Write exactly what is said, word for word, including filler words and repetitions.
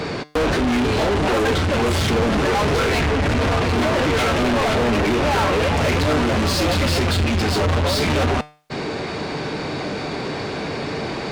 eight hundred sixty-six meters above sea level.